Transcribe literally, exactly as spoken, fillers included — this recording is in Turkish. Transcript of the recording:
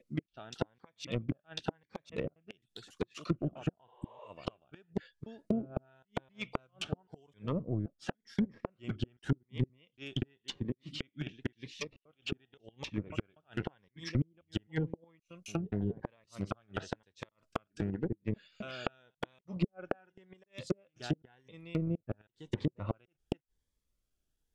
bir tane kaç e, bir tane tane kaç değer değil. kırk otuz var. Ve bu bir kullanan korkunun oyun. Sen çünkü game game türünü iki birlik şey derece olmak üzere bir tane üç milyon game oyunsun. Hangisini seçersin gibi. Bu gerder gemile ise geldiğini hareket hareket